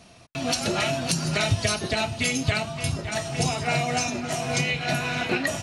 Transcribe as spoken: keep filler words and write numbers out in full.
จับจับจับจริงจับจับพวกเราลำเอง